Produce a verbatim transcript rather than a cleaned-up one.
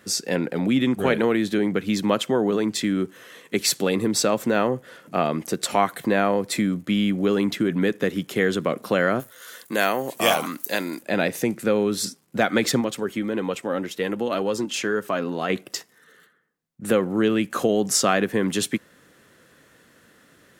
and and we didn't quite right. know what he was doing, but he's much more willing to explain himself now, um, to talk now, to be willing to admit that he cares about Clara now. Yeah. Um, and, and I think those, that makes him much more human and much more understandable. I wasn't sure if I liked the really cold side of him just because